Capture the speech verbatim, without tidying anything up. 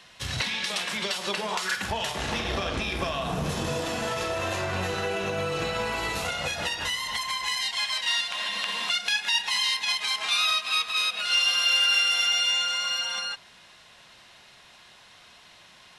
Diva, diva of the wrong part. Diva, diva.